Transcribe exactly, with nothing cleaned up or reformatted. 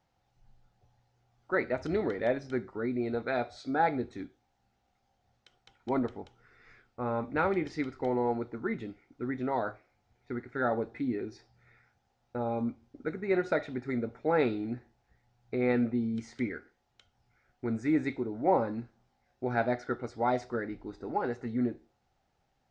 Great, that's a numerator. That is the gradient of f's magnitude. Wonderful. Um, now we need to see what's going on with the region, the region R, so we can figure out what P is. Um, look at the intersection between the plane and the sphere. When z is equal to one, we'll have x squared plus y squared equals to one. That's the unit